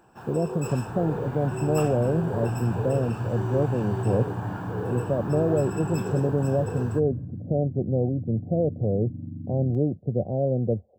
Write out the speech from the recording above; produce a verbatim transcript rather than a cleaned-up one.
The Russian complaint against Norway, as the Barents Observer report, is that Norway isn't permitting Russian goods to transit Norwegian territory en route to the island of